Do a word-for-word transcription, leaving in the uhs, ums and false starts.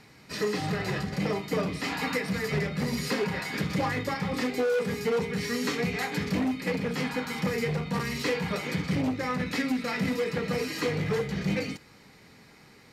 True slayer, so close, it gets made like a crusader. Five battles and wars and wars for true slayer. Fruitcakers used to display as a fine shaker. Fall down and choose like you as the bait breaker.